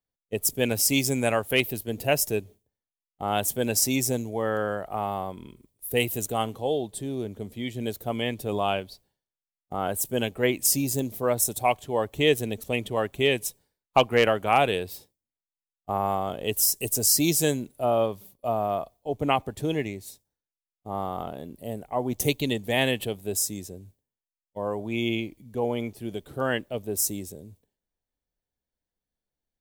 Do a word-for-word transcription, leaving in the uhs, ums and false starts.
It's been a season that our faith has been tested. Uh, it's been a season where um, faith has gone cold too, and confusion has come into lives. Uh, it's been a great season for us to talk to our kids and explain to our kids how great our God is. Uh, it's it's a season of uh, open opportunities, uh, and, and are we taking advantage of this season, or are we going through the current of this season?